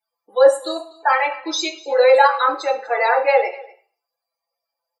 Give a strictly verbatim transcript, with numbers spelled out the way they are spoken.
वस्तूक ताणें कुशीक उडयला आमचें घड्याळ गेलें.